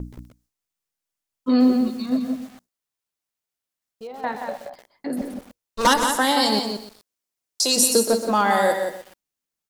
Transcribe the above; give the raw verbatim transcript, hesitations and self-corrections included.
Mhm. Yeah. My friend, she's super smart.